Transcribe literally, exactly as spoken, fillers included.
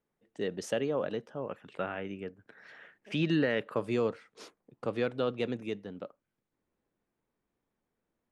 بسارية وقالتها واكلتها عادي جدا. في الكافيار. الكافيار دوت جامد جدا بقى.